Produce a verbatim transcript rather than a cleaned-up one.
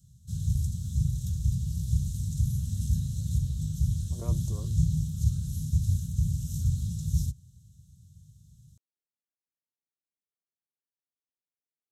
بجد والله.